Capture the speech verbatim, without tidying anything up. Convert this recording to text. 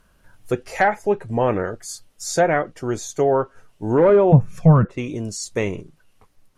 The Catholic monarchs set out to restore royal authority in Spain.